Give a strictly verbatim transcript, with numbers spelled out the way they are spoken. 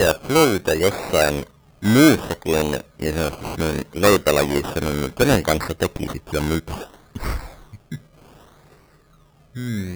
ja löytä jossain muussakin leipälajissa, niin kenen kanssa tekisit ja mitä? Hmm.